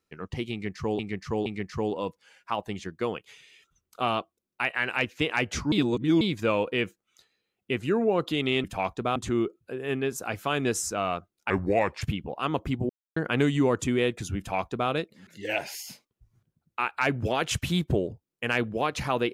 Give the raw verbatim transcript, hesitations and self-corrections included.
or taking control, in control, in control of how things are going. Uh, I and I think I truly believe though, if if you're walking in, talked about to, and this, I find this. Uh, I watch people. I'm a people watcher. I know you are too, Ed, because we've talked about it. Yes. I, I watch people, and I watch how they